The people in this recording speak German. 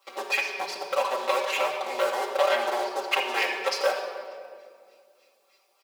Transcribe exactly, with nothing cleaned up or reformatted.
Autismus ist auch in Deutschland und Europa ein großes Problem, das er